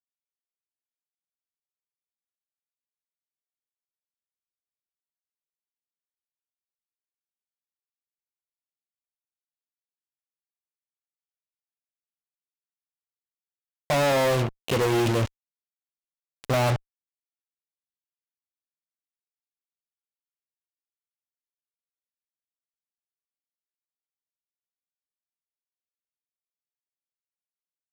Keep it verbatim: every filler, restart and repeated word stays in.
Oh, increíble. Claro.